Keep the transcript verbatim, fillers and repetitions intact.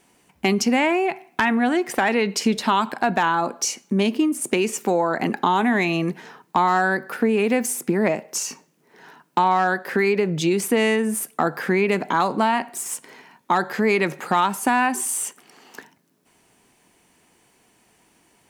And today, I'm really excited to talk about making space for and honoring our creative spirit, our creative juices, our creative outlets, our creative process.